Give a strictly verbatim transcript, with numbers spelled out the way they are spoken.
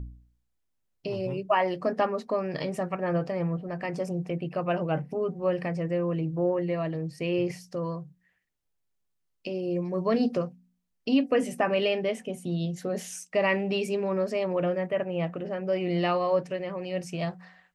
Eh, Ujú. Igual contamos con, en San Fernando tenemos una cancha sintética para jugar fútbol, canchas de voleibol, de baloncesto, eh, muy bonito. Y pues está Meléndez, que sí, eso es grandísimo, uno se demora una eternidad cruzando de un lado a otro en esa universidad,